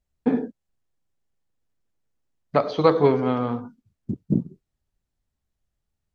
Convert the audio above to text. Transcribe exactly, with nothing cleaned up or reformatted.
لا صوتك م-